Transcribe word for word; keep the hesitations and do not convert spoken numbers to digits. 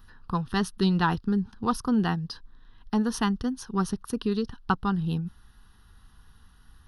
confessed the indictment, was condemned, and the sentence was executed upon him.